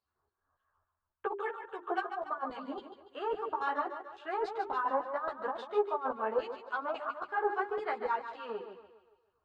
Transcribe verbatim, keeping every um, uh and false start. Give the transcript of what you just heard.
ટુકડા ટુકડાઓમાં નહીં, એક ભારત શ્રેષ્ઠ ભારતના દ્રષ્ટિકોણ વડે અમે આગળ વધી રહ્યા છીએ.